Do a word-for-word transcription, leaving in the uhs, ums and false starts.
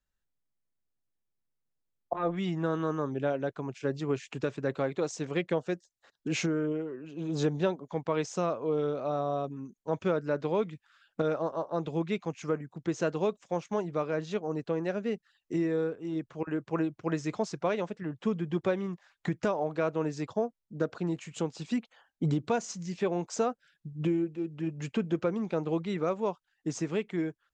Ah oui, non, non, non, mais là, là, comme tu l'as dit, ouais, je suis tout à fait d'accord avec toi. C'est vrai qu'en fait, je j'aime bien comparer ça euh, à un peu à de la drogue. Euh, un, un- un drogué, quand tu vas lui couper sa drogue, franchement, il va réagir en étant énervé. Et, euh, et pour le, pour les, pour les écrans, c'est pareil. En fait, le taux de dopamine que tu as en regardant les écrans, d'après une étude scientifique, il n'est pas si différent que ça de, de- de- du taux de dopamine qu'un drogué il va avoir. Et c'est vrai que